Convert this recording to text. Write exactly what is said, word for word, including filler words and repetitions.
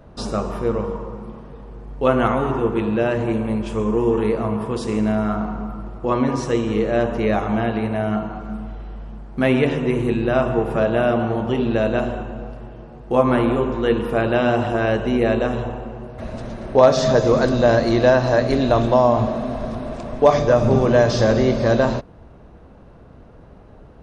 نستغفره ونعوذ بالله من شرور أنفسنا ومن سيئات أعمالنا من يهده الله فلا مضل له ومن يضلل فلا هادي له وأشهد أن لا إله إلا الله وحده لا شريك له